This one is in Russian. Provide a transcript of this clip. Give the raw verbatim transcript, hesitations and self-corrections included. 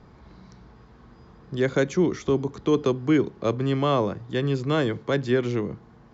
я хочу чтобы кто то был обнимала я не знаю поддерживаю